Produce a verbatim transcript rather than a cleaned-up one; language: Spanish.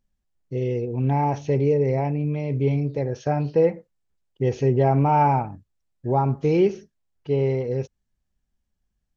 eh, una serie de anime bien interesante que se llama One Piece, que es